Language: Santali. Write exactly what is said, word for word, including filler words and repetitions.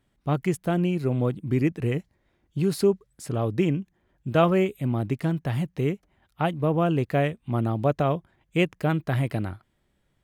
ᱯᱟᱠᱤᱥᱛᱟᱱᱤ ᱨᱚᱢᱚᱡ ᱵᱤᱨᱤᱫ ᱨᱮ ᱤᱭᱩᱥᱩᱯᱷ ᱥᱟᱞᱟᱦᱩᱫᱫᱤᱱ ᱫᱟᱣᱮ ᱮᱢᱟᱫᱤᱠᱟᱱ ᱛᱟᱦᱮᱸᱫ ᱛᱮ ᱟᱡ ᱵᱟᱵᱟ ᱞᱮᱠᱟᱭ ᱢᱟᱱᱟᱣ ᱵᱟᱛᱟᱣ ᱮᱫ ᱠᱟᱱ ᱛᱟᱦᱮᱸ ᱠᱟᱱᱟ ᱾